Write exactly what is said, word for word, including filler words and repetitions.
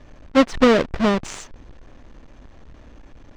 That's where it cuts.